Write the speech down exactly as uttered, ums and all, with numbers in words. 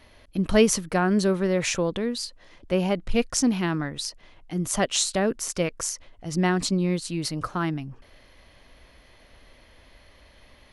In place of guns over their shoulders, they had picks and hammers, and such stout sticks as mountaineers use in climbing.